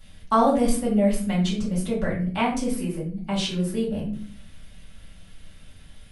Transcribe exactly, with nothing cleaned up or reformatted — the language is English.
All this the nurse mentioned to Mister Burton and to Susan as she was leaving.